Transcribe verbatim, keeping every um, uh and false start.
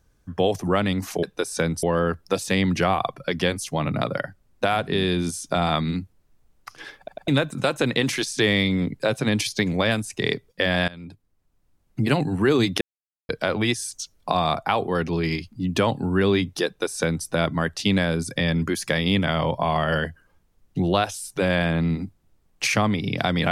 both running for the sense for the same job against one another. That is, um, I mean, that's that's an interesting that's an interesting landscape, and you don't really get, at least uh, outwardly, you don't really get the sense that Martinez and Vizcaíno are less than chummy. I mean,